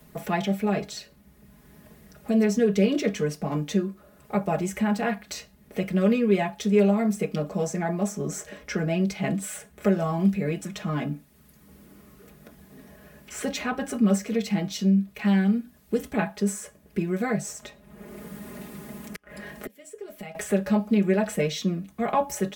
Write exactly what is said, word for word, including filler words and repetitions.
or fight or flight. When there's no danger to respond to, our bodies can't act. They can only react to the alarm signal, causing our muscles to remain tense for long periods of time. Such habits of muscular tension can, with practice, be reversed. The physical effects that accompany relaxation are opposite